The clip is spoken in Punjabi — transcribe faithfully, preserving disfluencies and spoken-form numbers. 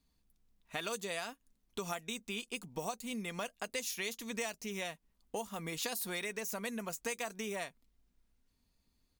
ਹੈਲੋ ਜਯਾ, ਤੁਹਾਡੀ ਧੀ ਇੱਕ ਬਹੁਤ ਹੀ ਨਿਮਰ ਅਤੇ ਸ੍ਰੇਸ਼ਠ ਵਿਦਿਆਰਥੀ ਹੈ। ਉਹ ਹਮੇਸ਼ਾ ਸਵੇਰੇ ਦੇ ਸਮੇਂ ਨਮਸਤੇ ਕਰਦੀ ਹੈ।